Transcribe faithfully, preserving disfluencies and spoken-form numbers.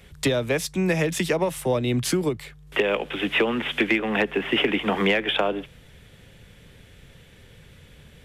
Der Westen hält sich aber vornehm zurück. Der Oppositionsbewegung hätte es sicherlich noch mehr geschadet,